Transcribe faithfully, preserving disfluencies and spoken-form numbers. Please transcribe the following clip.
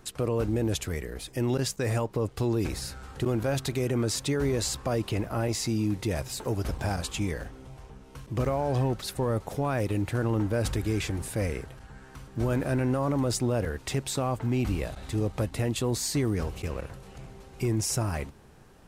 Hospital administrators enlist the help of police to investigate a mysterious spike in I C U deaths over the past year. But all hopes for a quiet internal investigation fade when an anonymous letter tips off media to a potential serial killer inside